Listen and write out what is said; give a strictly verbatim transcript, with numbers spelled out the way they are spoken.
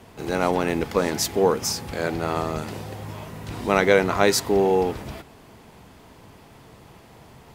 And then I went into playing sports. And uh, when I got into high school,